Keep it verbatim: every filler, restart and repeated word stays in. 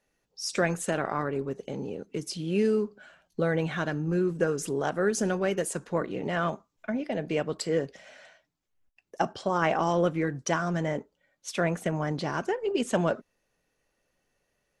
strengths that are already within you. It's you learning how to move those levers in a way that support you. Now, are you going to be able to apply all of your dominant strengths in one job? That may be somewhat